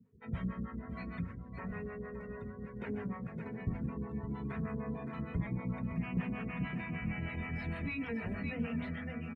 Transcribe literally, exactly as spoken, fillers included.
Feeling, feeling,